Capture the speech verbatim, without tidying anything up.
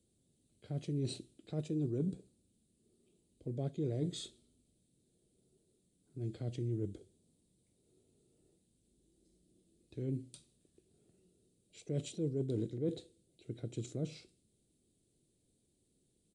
catching, your, catching the rib, pull back your legs, and then catching your rib. Turn, stretch the rib a little bit so it catches flush.